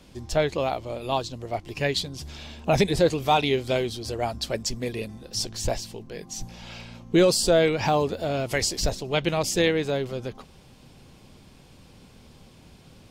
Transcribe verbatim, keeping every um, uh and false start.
in total out of a large number of applications, and I think the total value of those was around twenty million successful bids. We also held a very successful webinar series over the